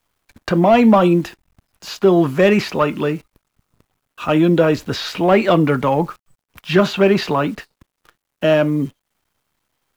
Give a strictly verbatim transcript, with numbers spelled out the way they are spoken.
to my mind, still very slightly, Hyundai is the slight underdog, just very slight. Um,